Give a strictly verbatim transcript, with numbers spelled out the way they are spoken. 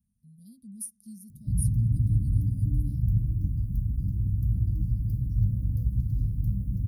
Oder? Du musst die Situation immer wieder neu bewerten.